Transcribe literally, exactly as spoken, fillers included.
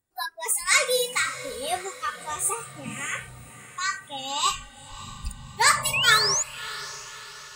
buka puasa lagi, tapi buka puasanya pakai roti panggang.